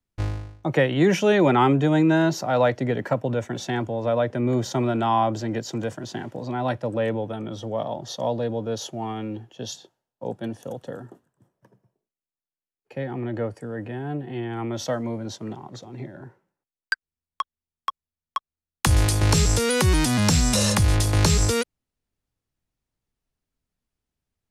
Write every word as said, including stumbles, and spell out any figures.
Okay, usually when I'm doing this, I like to get a couple different samples. I like to move some of the knobs and get some different samples, and I like to label them as well. So I'll label this one just open filter. Okay, I'm gonna go through again, and I'm gonna start moving some knobs on here.